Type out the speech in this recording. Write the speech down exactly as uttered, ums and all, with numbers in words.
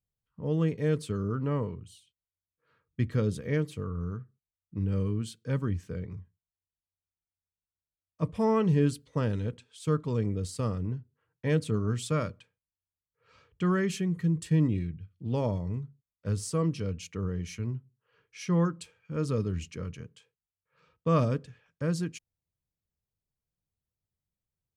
Only answerer knows, because answerer knows everything. Upon his planet circling the sun, answerer set. Duration continued, long, as some judge duration, short as others judge it. But as it